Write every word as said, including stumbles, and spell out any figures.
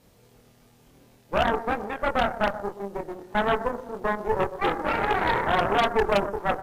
Ya sen ne kadar tatlısın dedim, sana dur şuradan bir öptüm. Allah bir ben